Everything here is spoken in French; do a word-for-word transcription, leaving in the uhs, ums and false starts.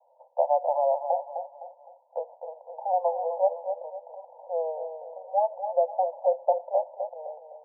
par rapport à la France, parce que du coup en Angleterre, c'est plus, euh, moins de l'apprentissage par classe que de